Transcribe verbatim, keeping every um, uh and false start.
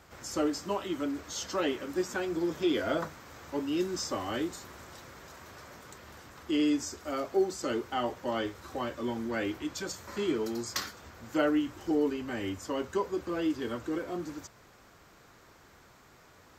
So it's not even straight, and this angle here on the inside is uh, also out by quite a long way. It just feels very poorly made. So I've got the blade in, I've got it under the